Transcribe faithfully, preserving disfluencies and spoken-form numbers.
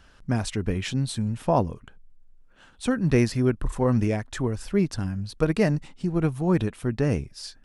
Masturbation soon followed. Certain days he would perform the act two or three times, but again he would avoid it for days.